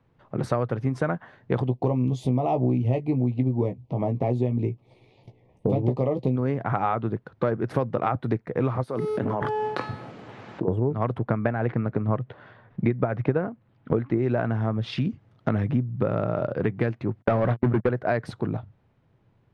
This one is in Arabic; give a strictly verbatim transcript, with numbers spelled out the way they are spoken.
ولا سبعة وتلاتين سنه، ياخد الكره من نص الملعب ويهاجم ويجيب اجوان. طبعا انت عايزه يعمل ايه؟ فانت مظبوط قررت انه ايه، هقعده دكه. طيب اتفضل، قعدته دكه، ايه اللي حصل؟ انهارت. مظبوط انهارت وكان باين عليك انك انهارت. جيت بعد كده قلت ايه، لا انا همشيه، انا هجيب آه، رجالتي وبتاع، وراح اجيب رجاله اياكس كلها.